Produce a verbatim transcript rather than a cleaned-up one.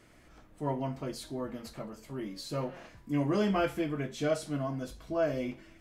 for a one-play score against cover three. So, you know, really my favorite adjustment on this play